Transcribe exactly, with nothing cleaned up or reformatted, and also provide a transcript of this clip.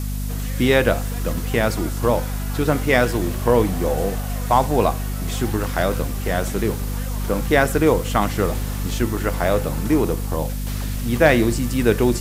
憋着等 P S 五 Pro， 就算 P S 五 Pro 有发布了，你是不是还要等 P S 六？ 等 P S 六 上市了，你是不是还要等六的 Pro？ 一代游戏机的周期